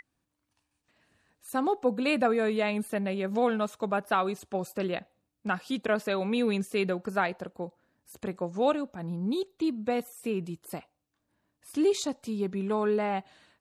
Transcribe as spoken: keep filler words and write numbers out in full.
Samo pogledal jo je in se nejevoljno skobacal iz postelje. Na hitro se je umil in sedel k zajtrku. Spregovoril pa ni niti besedice. Slišati je bilo le,